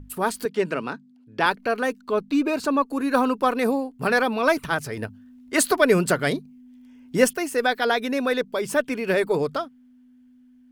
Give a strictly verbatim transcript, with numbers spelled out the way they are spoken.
स्वास्थ्य केन्द्रमा डाक्टरलाई कति बेरसम्म कुरिरहनु पर्ने हो भनेर मलाई थाहा छैन। यस्तो पनि हुन्छ कहीँ? यस्तै सेवाका लागि नै मैले पैसा तिरिरहेको हो त?